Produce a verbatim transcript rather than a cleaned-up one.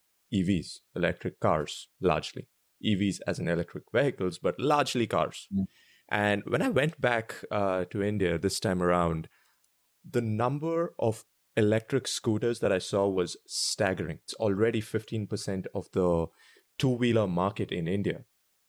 E Vs, electric cars, largely. E Vs as in electric vehicles, but largely cars. Mm. And when I went back uh, to India this time around, the number of electric scooters that I saw was staggering. It's already fifteen percent of the two-wheeler market in India.